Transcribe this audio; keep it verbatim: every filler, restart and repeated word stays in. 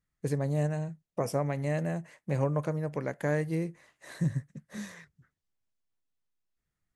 Desde mañana, pasado mañana, mejor no camino por la calle.